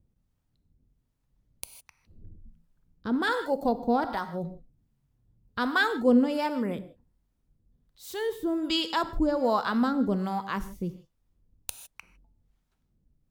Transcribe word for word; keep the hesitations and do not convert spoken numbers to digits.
Amango kɔkɔɔ da hɔ. Amango no yɛ mmrɛ. Sunsum bi apue wɔ amango no ase.